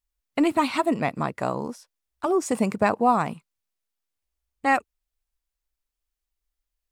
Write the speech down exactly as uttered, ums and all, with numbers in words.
And if I haven't met my goals, I'll also think about why. Now,